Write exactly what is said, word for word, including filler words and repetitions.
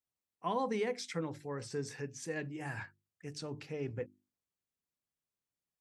all the external forces had said, yeah, it's okay, but